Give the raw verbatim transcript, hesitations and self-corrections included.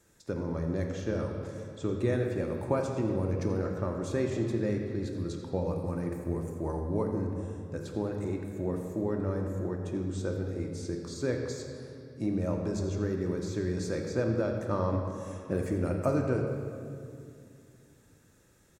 them on my next show. So again, if you have a question, you want to join our conversation today, please give us a call at one eight four four Wharton. That's one eight four four, nine four two, seven eight six six. Email businessradio at sirius x m dot com. And if you're not other